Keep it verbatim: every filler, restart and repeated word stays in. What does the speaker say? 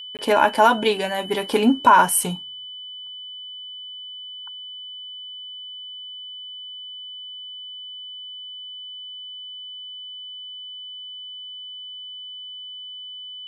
aquela, aquela briga, né? Vira aquele impasse.